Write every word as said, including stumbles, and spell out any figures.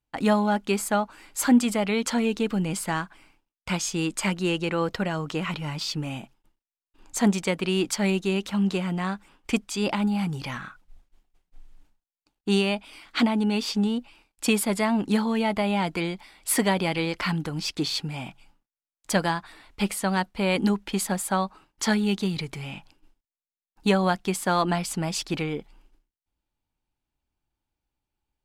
여호와께서 선지자를 저에게 보내사 다시 자기에게로 돌아오게 하려 하심에 선지자들이 저에게 경계하나 듣지 아니하니라. 이에 하나님의 신이 제사장 여호야다의 아들 스가랴를 감동시키심에 저가 백성 앞에 높이 서서 저희에게 이르되 여호와께서 말씀하시기를